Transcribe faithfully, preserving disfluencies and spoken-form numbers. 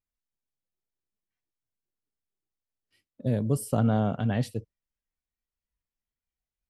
آه، بص انا انا عشت.